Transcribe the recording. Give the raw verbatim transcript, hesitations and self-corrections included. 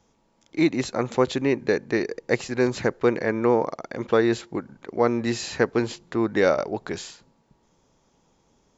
IT is unfortunate that the accidents happen and no employers would want this happens to their workers